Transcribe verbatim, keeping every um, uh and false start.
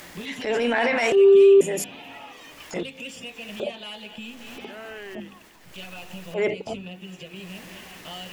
Pero mi madre me dice... बोले कृष्ण कन्हैया लाल की। क्या बात है, बहुत अच्छी महफिल जमी है। और